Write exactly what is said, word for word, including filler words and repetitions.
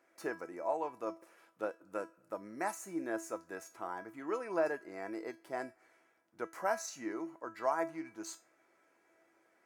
activity, all of the, the, the, the messiness of this time, if you really let it in, it can depress you or drive you to despair.